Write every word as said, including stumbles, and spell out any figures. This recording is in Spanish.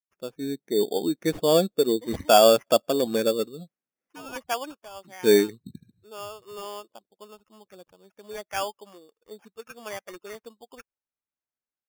está así de que, uy, qué suave, pero está, está palomera, ¿verdad? No, está bonita, o sea, sí. no, no, tampoco no es como que la trama esté muy acá o como, en sí porque como la película está un poco